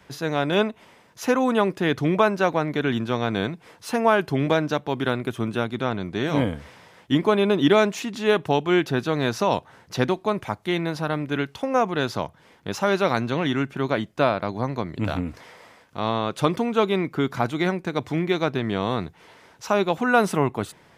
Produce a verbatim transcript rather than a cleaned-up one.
발생하는 새로운 형태의 동반자 관계를 인정하는 생활 동반자법이라는 게 존재하기도 하는데요. 네. 인권위는 이러한 취지의 법을 제정해서 제도권 밖에 있는 사람들을 통합을 해서 사회적 안정을 이룰 필요가 있다라고 한 겁니다. 어, 전통적인 그 가족의 형태가 붕괴가 되면 사회가 혼란스러울 것이다.